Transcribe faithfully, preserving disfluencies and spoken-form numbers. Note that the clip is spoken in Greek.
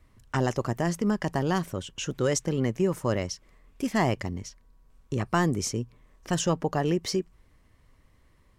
Αλλά το κατάστημα κατά λάθος σου το έστελνε δύο φορές. Τι θα έκανες? Η απάντηση θα σου αποκαλύψει